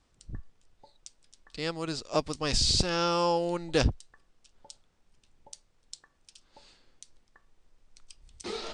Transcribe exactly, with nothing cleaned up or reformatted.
Damn, what is up with my sound?